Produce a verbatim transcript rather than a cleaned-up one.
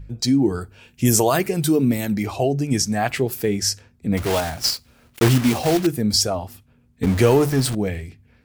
doer, he is like unto a man beholding his natural face in a glass. For he beholdeth himself, and goeth his way,